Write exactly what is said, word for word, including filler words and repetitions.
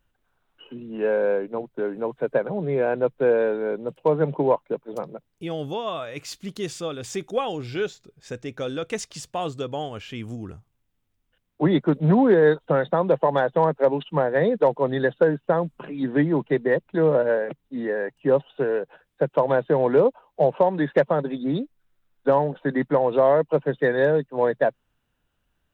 Puis euh, une, autre, une autre cette année. On est à notre, euh, notre troisième cohorte là, présentement. Et on va expliquer ça. Là. C'est quoi au juste cette école-là? Qu'est-ce qui se passe de bon chez vous? Là? Oui, écoute, nous, euh, c'est un centre de formation en travaux sous-marins. Donc, on est le seul centre privé au Québec là, euh, qui, euh, qui offre ce, cette formation-là. On forme des scaphandriers. Donc, c'est des plongeurs professionnels qui vont être